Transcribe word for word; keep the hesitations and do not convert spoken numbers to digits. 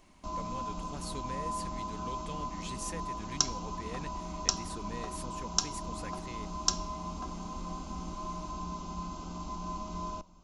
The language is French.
Pas moins de trois sommets, celui de l'OTAN, du G sept et de l'Union européenne, des sommets sans surprise consacrés